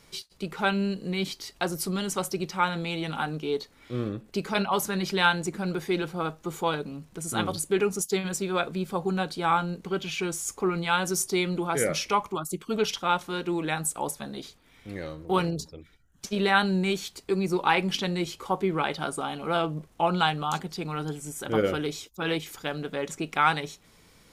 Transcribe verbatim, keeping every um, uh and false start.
die können nicht, also zumindest was digitale Medien angeht, mhm. die können auswendig lernen, sie können Befehle befolgen. Das ist mhm. einfach, das Bildungssystem ist wie, wie vor hundert Jahren britisches Kolonialsystem. Du hast ja. einen Stock, du hast die Prügelstrafe, du lernst auswendig. Ja, und die lernen nicht irgendwie so eigenständig Copywriter sein oder Online-Marketing oder so. Das ist einfach ja. völlig, völlig fremde Welt. Das geht gar nicht.